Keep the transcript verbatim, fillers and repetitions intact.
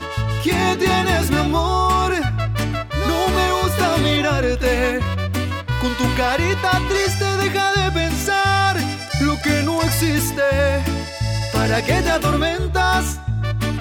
¿Qué tienes, mi amor? No me gusta mirarte. Con tu carita triste deja de pensar lo que no existe. ¿Para qué te atormentas